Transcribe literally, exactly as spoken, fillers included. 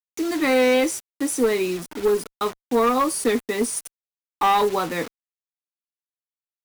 The various facilities was of coral surfaced, all weather.